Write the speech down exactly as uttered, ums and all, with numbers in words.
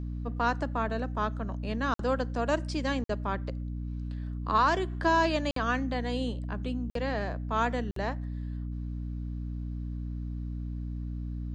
இப்போ பார்த்த பாடலை பார்க்கணும். ஏன்னா அதோட தொடர்ச்சி தான் இந்த பாட்டு. ஆறுக்கா என்னை ஆண்டனை அப்படிங்கிற பாடல்ல